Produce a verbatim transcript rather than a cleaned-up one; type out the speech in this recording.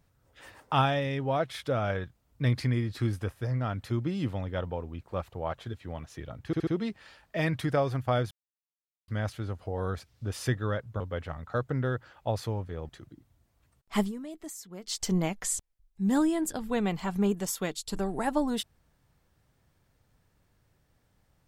I watched uh, nineteen eighty-two's The Thing on Tubi. You've only got about a week left to watch it if you want to see it on Tubi. And two thousand five's Masters of Horror, The Cigarette Burn by John Carpenter, also available on Tubi. Have you made the switch to Knix? Millions of women have made the switch to the revolution.